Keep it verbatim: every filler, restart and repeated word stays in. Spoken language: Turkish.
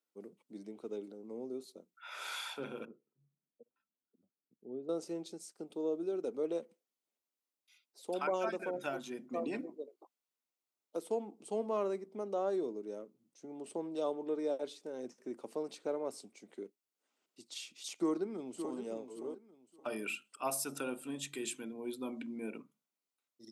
bildiğim kadarıyla ne oluyorsa. O yüzden senin için sıkıntı olabilir de böyle sonbaharda falan tercih etmeliyim. Son sonbaharda gitmen daha iyi olur ya. Çünkü muson yağmurları gerçekten etkili. Kafanı çıkaramazsın çünkü. Hiç hiç gördün mü muson yağmuru? Hayır. Asya tarafına hiç geçmedim. O yüzden bilmiyorum.